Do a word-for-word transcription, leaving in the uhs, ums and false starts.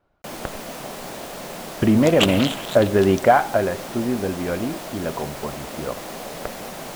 Primerament es dedicà a l'estudi del violí i la composició.